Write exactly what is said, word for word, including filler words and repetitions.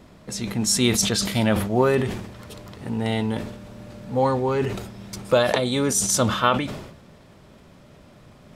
As you can see, it's just kind of wood and then more wood, but I used some hobby